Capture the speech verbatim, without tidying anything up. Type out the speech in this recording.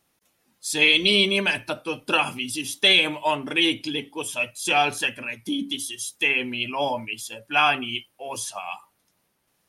See niinimetatud trahvisüsteem on riikliku sotsiaalse krediidisüsteemi loomise plaani osa.